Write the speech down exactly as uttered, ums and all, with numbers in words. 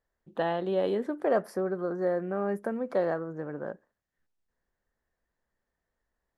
Italia, y es súper absurdo, o sea, no, están muy cagados de verdad.